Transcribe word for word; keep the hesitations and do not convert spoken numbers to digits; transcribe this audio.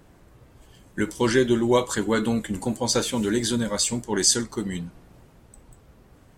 Le projet de loi prévoit donc une compensation de l'exonération pour les seules communes.